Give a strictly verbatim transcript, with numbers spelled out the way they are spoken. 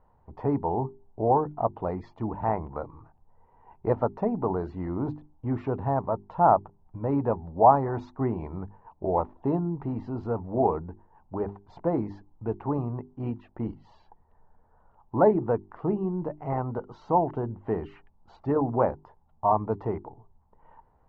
a table, or a place to hang them. If a table is used, you should have a top made of wire screen or thin pieces of wood with space between each piece. Lay the cleaned and salted fish, still wet, on the table.